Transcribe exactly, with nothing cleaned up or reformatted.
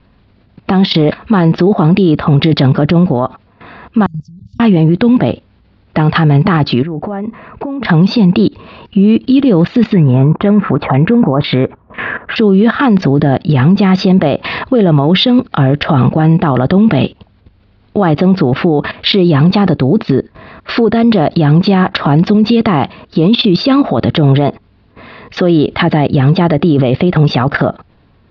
当时满族皇帝统治整个中国，满族发源于东北。当他们大举入关，攻城陷地，于一六四四年征服全中国时，属于汉族的杨家先辈为了谋生而闯关到了东北。外曾祖父是杨家的独子，负担着杨家传宗接代、延续香火的重任，所以他在杨家的地位非同小可。